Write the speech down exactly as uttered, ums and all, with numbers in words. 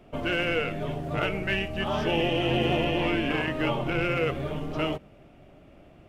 And make it so.